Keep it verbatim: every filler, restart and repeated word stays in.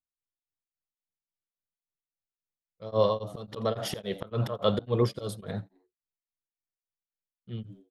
آه، آه، فأنت ما لكش يعني فاللي أنت هتقدّمه ما لوش لازمة يعني. إمم.